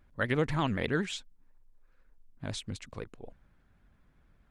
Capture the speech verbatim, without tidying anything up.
"Regular town maters?" asked Mister Claypool.